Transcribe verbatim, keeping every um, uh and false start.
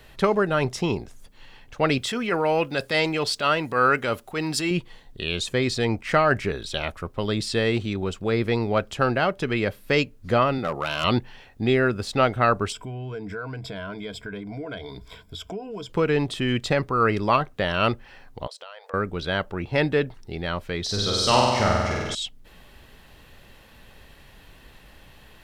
October nineteenth. twenty-two-year-old Nathaniel Steinberg of Quincy is facing charges after police say he was waving what turned out to be a fake gun around near the Snug Harbor School in Germantown yesterday morning. The school was put into temporary lockdown while Steinberg was apprehended. He now faces assault charges.